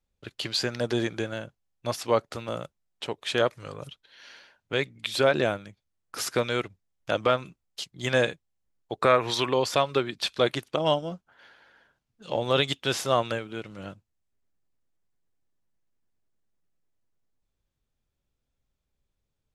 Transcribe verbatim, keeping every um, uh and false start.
Kimsenin ne dediğini, nasıl baktığını çok şey yapmıyorlar. Ve güzel yani. Kıskanıyorum. Yani ben ki- yine o kadar huzurlu olsam da bir çıplak gitmem ama onların gitmesini anlayabiliyorum yani.